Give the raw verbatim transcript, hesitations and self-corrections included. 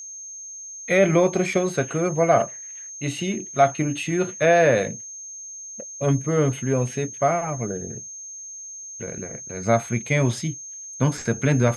Et l'autre chose, c'est que, voilà, ici, la culture est un peu influencée par les, les, les- les Africains aussi. Donc, c'est plein d'Africains